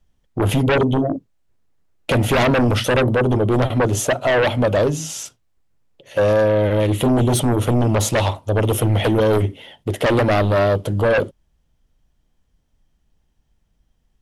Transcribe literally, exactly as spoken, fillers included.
وفي برضو كان في عمل مشترك برضو ما بين احمد السقا واحمد عز. آه الفيلم اللي اسمه فيلم المصلحة، ده برضو فيلم حلو قوي، بيتكلم على تجار.